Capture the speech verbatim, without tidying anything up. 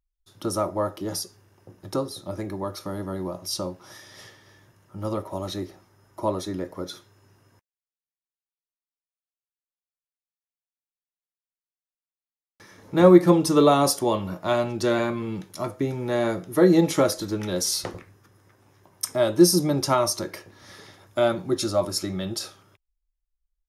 Does that work? Yes, it does. I think it works very, very well. So another quality, quality liquid. Now we come to the last one, and um, I've been uh, very interested in this. Uh, this is Mintastic, um, which is obviously mint.